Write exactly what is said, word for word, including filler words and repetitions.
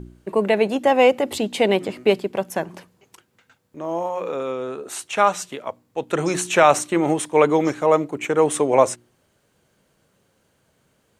Jako kde vidíte vy ty příčiny těch pěti procent? No, z části a podtrhuji z části mohu s kolegou Michalem Kučerou souhlasit.